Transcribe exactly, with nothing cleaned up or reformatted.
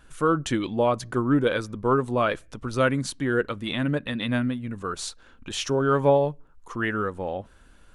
referred to lauds Garuda as the bird of life, the presiding spirit of the animate and inanimate universe, destroyer of all, creator of all.